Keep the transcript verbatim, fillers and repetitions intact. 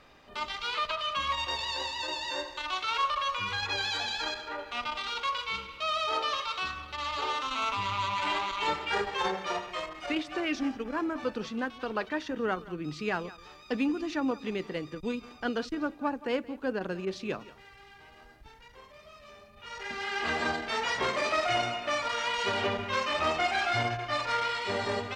Festa és un programa patrocinat per la Caixa Rural Provincial, Avinguda Jaume primer trenta-vuit, en la seva quarta època de radiació.